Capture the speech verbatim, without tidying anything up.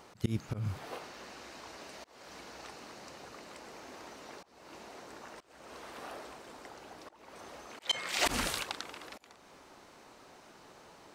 deeper.